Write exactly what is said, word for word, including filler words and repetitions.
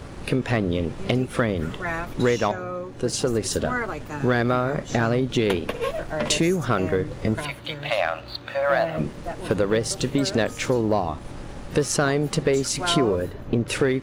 companion and friend, Redop the solicitor, Ramo Ali G, two hundred fifty pounds per annum for the rest of his natural life, the same to be secured in three